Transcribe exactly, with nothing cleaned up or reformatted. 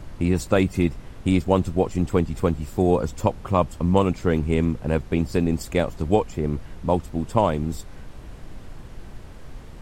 He has stated he is one to watch in twenty twenty-four as top clubs are monitoring him and have been sending scouts to watch him multiple times.